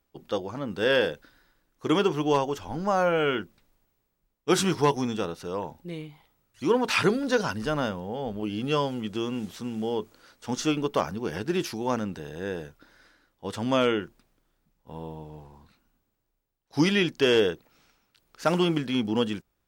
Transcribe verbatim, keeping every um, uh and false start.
없다고 하는데 그럼에도 불구하고 정말 열심히 구하고 있는 줄 알았어요. 네. 이거는 뭐 다른 문제가 아니잖아요. 뭐 이념이든 무슨 뭐 정치적인 것도 아니고 애들이 죽어가는데 어 정말 어 구일일 때 쌍둥이 빌딩이 무너질